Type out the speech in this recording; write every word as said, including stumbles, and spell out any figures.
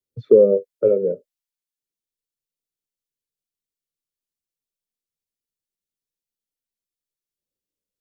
soit à la mer.